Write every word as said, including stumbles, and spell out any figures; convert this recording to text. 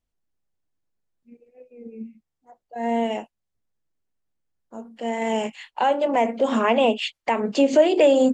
Ừm, ok, ok. Ờ, nhưng mà tôi hỏi nè, tầm chi phí đi